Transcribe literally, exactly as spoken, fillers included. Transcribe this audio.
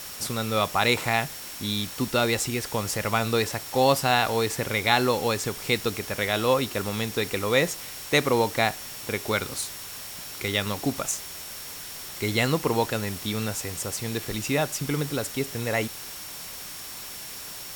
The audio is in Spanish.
una nueva pareja y tú todavía sigues conservando esa cosa o ese regalo o ese objeto que te regaló y que al momento de que lo ves te provoca recuerdos que ya no ocupas, que ya no provocan en ti una sensación de felicidad, simplemente las quieres tener ahí.